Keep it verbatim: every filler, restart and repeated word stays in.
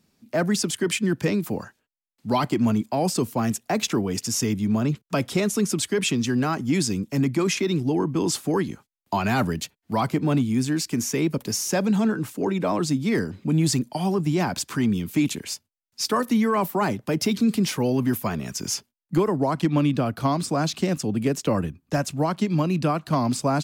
every subscription you're paying for. Rocket Money also finds extra ways to save you money by canceling subscriptions you're not using and negotiating lower bills for you. On average, Rocket Money users can save up to seven hundred forty dollars a year when using all of the app's premium features. Start the year off right by taking control of your finances. Go to rocketmoney.com slash cancel to get started. That's rocketmoney.com slash